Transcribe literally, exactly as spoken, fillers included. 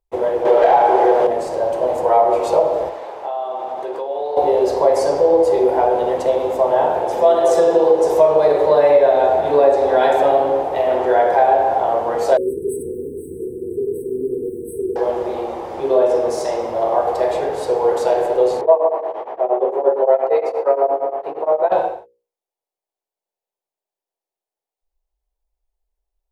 Ready to go to Apple here in the next uh, twenty-four hours or so. Um, the goal is quite simple, to have an entertaining, fun app. It's fun, it's simple, it's a fun way to play uh, utilizing your iPhone and your iPad. Um, we're excited. We're going to be utilizing the same uh, architecture, so we're excited for those as well. Uh, look forward to more updates from people on that.